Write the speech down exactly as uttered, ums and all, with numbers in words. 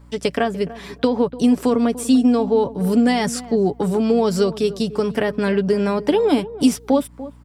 якраз від того інформаційного внеску в мозок, який конкретна людина отримує, і способу